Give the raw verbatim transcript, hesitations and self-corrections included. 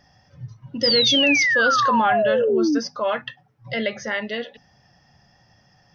The regiment's first commander was the Scot Alexander